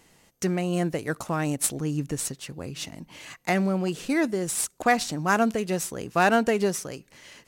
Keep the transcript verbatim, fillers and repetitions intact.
demand that your clients leave the situation. And when we hear this question, why don't they just leave? Why don't they just leave?